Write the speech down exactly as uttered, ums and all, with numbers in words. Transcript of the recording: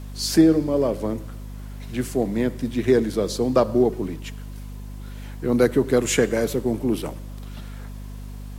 ser uma alavanca de fomento e de realização da boa política. E onde é que eu quero chegar a essa conclusão?